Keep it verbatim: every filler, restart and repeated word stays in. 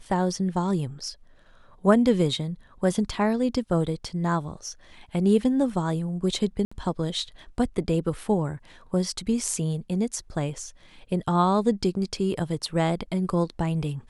thousand volumes. One division was entirely devoted to novels, and even the volume which had been published but the day before was to be seen in its place in all the dignity of its red and gold binding.